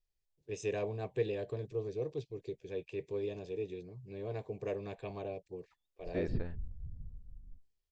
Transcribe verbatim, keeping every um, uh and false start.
Pues era una pelea con el profesor, pues porque pues ahí qué podían hacer ellos, ¿no? No iban a comprar una cámara por, para Sí, eso. sí.